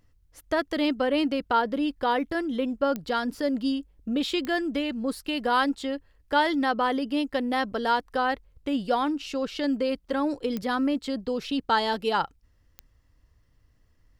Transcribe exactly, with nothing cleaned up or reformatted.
सत्ततरें ब'रें दे पादरी Carlton Lindberg Johnson गी मिशिगन दे मुस्केगान च कल नाबालिगें कन्नै बलात्कार ते यौन शोशन दे त्र'ऊं इल्जामें च दोशी पाया गेआ।